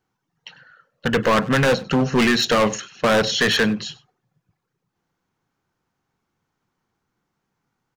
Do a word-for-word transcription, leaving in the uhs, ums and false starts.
The department has two fully staffed fire stations.